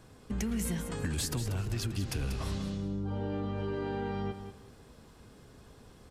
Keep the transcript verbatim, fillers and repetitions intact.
douze. Le standard des auditeurs.